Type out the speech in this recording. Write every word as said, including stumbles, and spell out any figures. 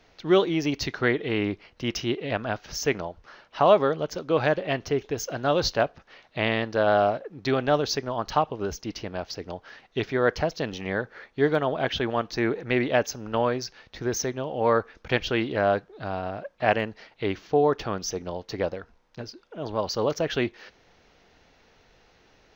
It's real easy to create a D T M F signal. However, let's go ahead and take this another step and uh, do another signal on top of this D T M F signal. If you're a test engineer, you're going to actually want to maybe add some noise to this signal, or potentially uh, uh, add in a four-tone signal together as, as well. So let's actually